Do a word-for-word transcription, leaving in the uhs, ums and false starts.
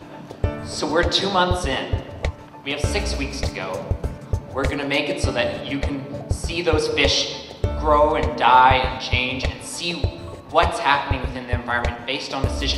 So we're two months in. We have six weeks to go. We're gonna make it so that you can see those fish grow and die and change and see what's happening within the environment based on decisions